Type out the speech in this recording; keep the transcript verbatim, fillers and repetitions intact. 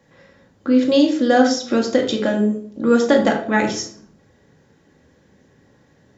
Gwyneth loves Roasted Chicken Roasted Duck Rice